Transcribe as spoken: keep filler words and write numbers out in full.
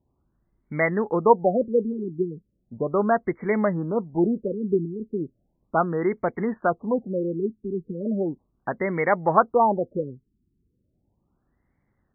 ਮੈਨੂੰ ਉਦੋਂ ਬਹੁਤ ਵਧੀਆ ਲੱਗਿਆ ਜਦੋਂ ਮੈਂ ਪਿਛਲੇ ਮਹੀਨੇ ਬੁਰੀ ਤਰ੍ਹਾਂ ਬਿਮਾਰ ਸੀ ਤਾਂ ਮੇਰੀ ਪਤਨੀ ਸੱਚਮੁੱਚ ਮੇਰੇ ਲਈ ਪਰੇਸ਼ਾਨ ਹੋਈ ਅਤੇ ਮੇਰਾ ਬਹੁਤ ਧਿਆਨ ਰੱਖਿਆ।